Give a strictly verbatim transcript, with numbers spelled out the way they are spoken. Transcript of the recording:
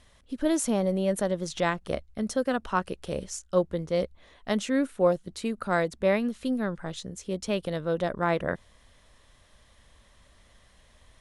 He put his hand in the inside of his jacket and took out a pocket case, opened it, and drew forth the two cards bearing the finger impressions he had taken of Odette Rider.